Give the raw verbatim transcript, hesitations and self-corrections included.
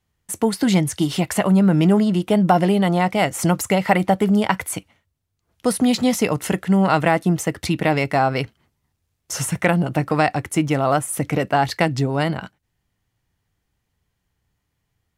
Spoustu ženských, jak se o něm minulý víkend bavili na nějaké snobské charitativní akci. Posměšně si odfrknu a vrátím se k přípravě kávy. Co sakra na takové akci dělala sekretářka Joanna?